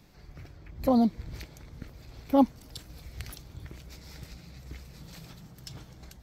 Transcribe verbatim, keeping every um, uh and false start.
Come on then. Come on.